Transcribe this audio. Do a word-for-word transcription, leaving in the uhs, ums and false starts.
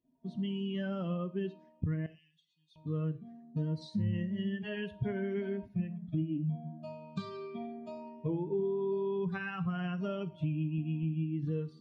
me of his precious blood, the sinner's perfect plea. Oh, how I love Jesus.